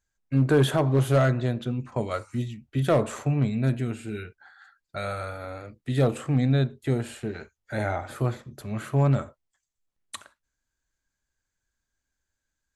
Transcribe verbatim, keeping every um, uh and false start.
嗯，对，差不多是案件侦破吧。比比较出名的就是，呃，比较出名的就是，哎呀，说是怎么说呢？